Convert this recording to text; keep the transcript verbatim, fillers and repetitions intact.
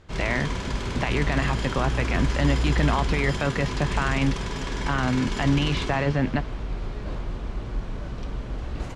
there that you're going to have to go up against. And if you can alter your focus to find um, a niche that isn't